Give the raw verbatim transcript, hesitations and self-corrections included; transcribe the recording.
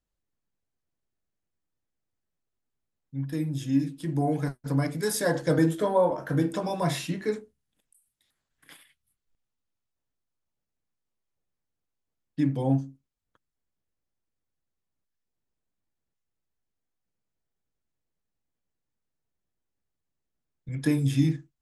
Entendi. Que bom, cara. Tomara que dê certo. Acabei de tomar, acabei de tomar uma xícara. Que bom. Entendi.